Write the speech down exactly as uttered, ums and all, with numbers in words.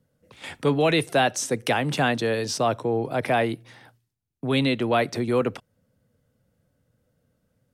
But what if that's the game changer? It's like, well, okay, we need to wait till you're deployed.